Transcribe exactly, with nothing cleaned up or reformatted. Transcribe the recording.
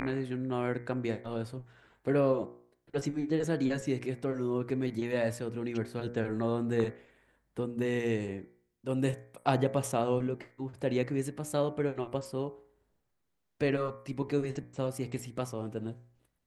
una decisión no haber cambiado eso, pero, pero sí me interesaría si es que estornudo que me lleve a ese otro universo alterno donde, donde, donde haya pasado lo que me gustaría que hubiese pasado, pero no pasó, pero tipo que hubiese pasado si es que sí pasó, ¿entendés?